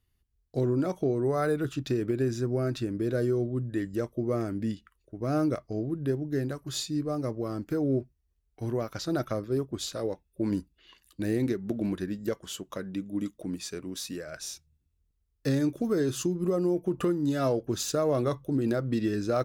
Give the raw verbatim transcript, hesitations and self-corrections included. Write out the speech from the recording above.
Olunaku olwaleero kiteeberezebwa nti embeera y'obudde ejja kuba mbi kubanga obudde bugenda kusiiba nga bwa mpewo. Olwo akasana kaveeyo ku ssaawa kkumi naye ng'ebbugumu terijja kusukka diguli kkumi Celsius. Enkuba esuubirwa n'okutonnya awo ku ssaawa nga kkumi na bbiri eza